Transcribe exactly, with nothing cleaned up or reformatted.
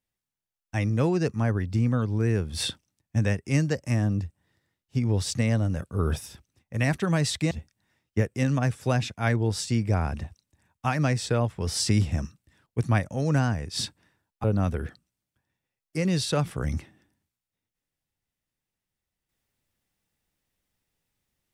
I know that my Redeemer lives, and that in the end he will stand on the earth. And after my skin, yet in my flesh I will see God. I myself will see him with my own eyes, not another. In his suffering,